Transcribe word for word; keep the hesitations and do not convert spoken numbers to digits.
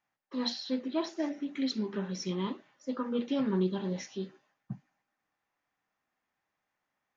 Tras retirarse del ciclismo profesional, se convirtió en monitor de esquí.